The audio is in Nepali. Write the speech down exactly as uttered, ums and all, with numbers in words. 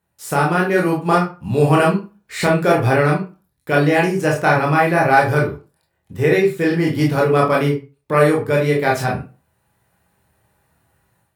सामान्य रूपमा मोहनम, शङ्करभरणम्, कल्याणी जस्ता रमाइला रागहरू धेरै फिल्मी गीतहरूमा पनि प्रयोग गरिएका छन्।